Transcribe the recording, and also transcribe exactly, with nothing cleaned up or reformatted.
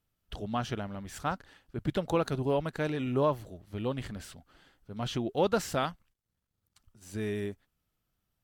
התרומה שלהם למשחק, ופתאום כל הכדורי עומק האלה לא עברו ולא נכנסו. ומה שהוא עוד עשה, זה